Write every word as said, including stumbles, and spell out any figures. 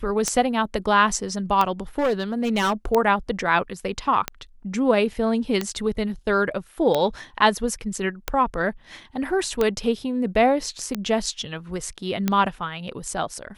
was setting out the glasses and bottle before them, and they now poured out the draught as they talked, Joy filling his to within a third of full, as was considered proper, and Hurstwood taking the barest suggestion of whiskey and modifying it with seltzer.